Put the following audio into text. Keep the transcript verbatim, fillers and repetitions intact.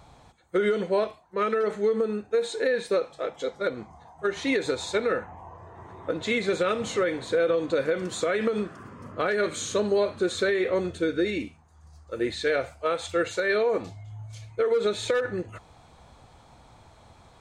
Who and what manner of woman this is that toucheth him? For she is a sinner. And Jesus answering said unto him, Simon, I have somewhat to say unto thee. And he saith, Master, say on. There was a certain